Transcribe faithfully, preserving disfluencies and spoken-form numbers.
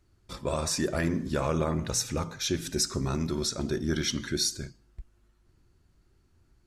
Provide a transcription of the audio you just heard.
War sie ein Jahr lang das Flaggschiff des Kommandos an der irischen Küste.